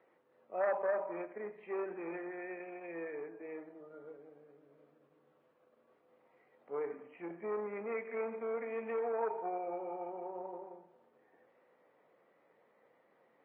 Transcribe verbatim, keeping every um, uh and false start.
apa petrecerile măi. Păi ce pe mine gândurile o pot,